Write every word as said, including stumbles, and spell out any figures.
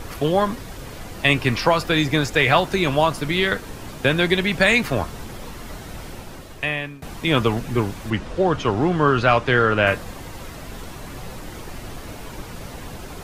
form and can trust that he's going to stay healthy and wants to be here, then they're going to be paying for him. And, you know, the, the reports or rumors out there that